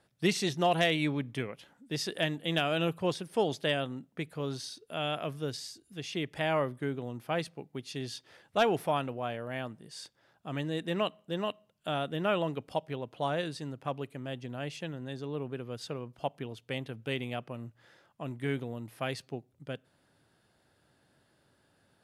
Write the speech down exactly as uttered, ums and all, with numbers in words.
This is not how you would do it. This, and you know, and of course, it falls down because uh, of this the sheer power of Google and Facebook, which is they will find a way around this. I mean, they're, they're not they're not uh, they're no longer popular players in the public imagination, and there's a little bit of a sort of a populist bent of beating up on on Google and Facebook, but